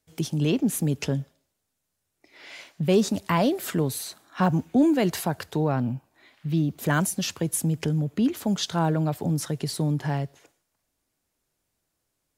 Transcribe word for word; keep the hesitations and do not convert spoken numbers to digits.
Lebensmittel? Welchen Einfluss haben Umweltfaktoren wie Pflanzenspritzmittel, Mobilfunkstrahlung auf unsere Gesundheit?